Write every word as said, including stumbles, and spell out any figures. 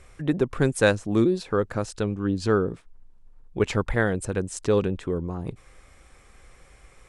did the princess lose her accustomed reserve, which her parents had instilled into her mind.